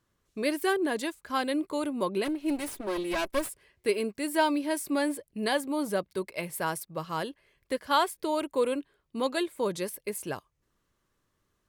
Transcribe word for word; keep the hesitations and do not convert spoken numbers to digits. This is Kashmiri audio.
مرزا نجف خانن کوٚر مۄغلن ہٕنٛدِس مٲلیاتس تہٕ انتظامیہس منٛز نظم و ضبطُک احساس بحال تہٕ خاص طور کوٚرُن مۄغل فوجس اصلاح۔